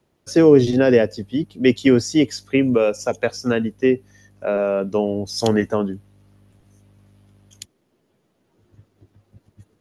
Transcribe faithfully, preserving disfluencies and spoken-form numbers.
assez original et atypique, mais qui aussi exprime euh, sa personnalité euh, dans son étendue.